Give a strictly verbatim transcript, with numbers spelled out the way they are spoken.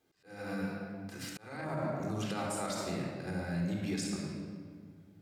Вторая нужда в Царстве Небесном